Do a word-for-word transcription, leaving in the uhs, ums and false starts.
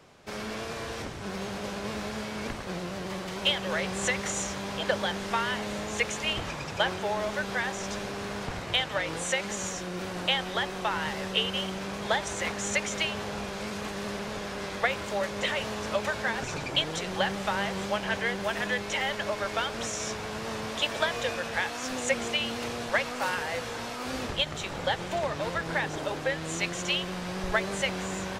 And right six, into left five, sixty, left four over crest, and right six, and left five, eighty, left six, sixty, right four tightens over crest, into left five, one hundred, one ten over bumps, keep left over crest, sixty, right five, into left four over crest, open, sixty, right six,